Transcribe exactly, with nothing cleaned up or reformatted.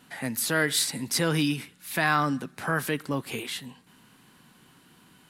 and searched until he found the perfect location.